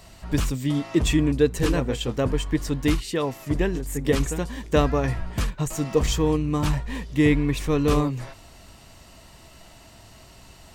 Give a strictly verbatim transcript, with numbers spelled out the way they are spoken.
Bist du wie Itchin und der Tellerwäscher, dabei spielst du dich auf wie der letzte Gangster. Dabei hast du doch schon mal gegen mich verloren.